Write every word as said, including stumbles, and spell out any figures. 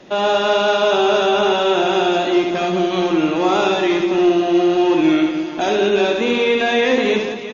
أولئك هم الوارثون الذين